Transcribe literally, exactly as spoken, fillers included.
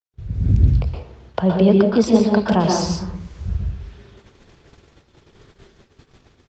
Побег из Алькатраса.